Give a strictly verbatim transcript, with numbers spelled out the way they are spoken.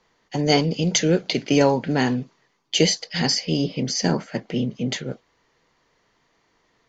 and then interrupted the old man, just as he himself had been interrupted.